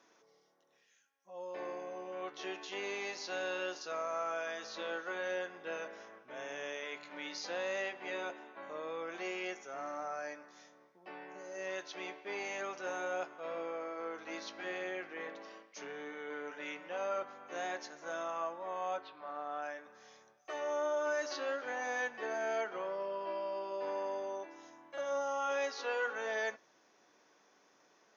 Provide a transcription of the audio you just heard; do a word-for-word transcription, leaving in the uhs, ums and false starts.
Oh, to Jesus I surrender, make me Saviour, wholly thine. Let me feel the Holy Spirit, truly know that thou art mine. I surrender all, I surrender